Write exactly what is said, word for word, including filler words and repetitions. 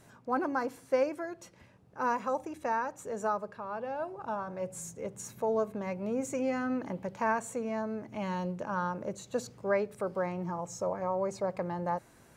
One of my favorite uh, healthy fats is avocado. Um, it's, it's full of magnesium and potassium, and um, it's just great for brain health, so I always recommend that.